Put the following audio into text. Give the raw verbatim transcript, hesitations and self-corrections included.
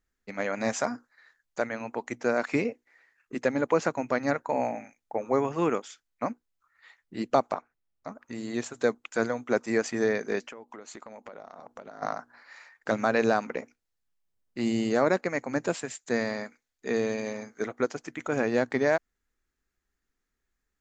y mayonesa, también un poquito de ají, y también lo puedes acompañar con, con huevos duros, ¿no? Y papa, ¿no? Y eso te te sale un platillo así de, de choclo, así como para, para calmar el hambre. Y ahora que me comentas este, eh, de los platos típicos de allá, quería